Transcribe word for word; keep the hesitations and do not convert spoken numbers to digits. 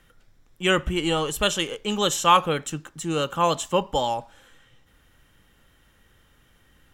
European, you know, especially English soccer to to uh, college football.